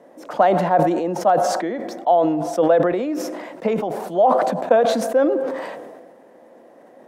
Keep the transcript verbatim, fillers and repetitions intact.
claim to have the inside scoops on celebrities. People flock to purchase them.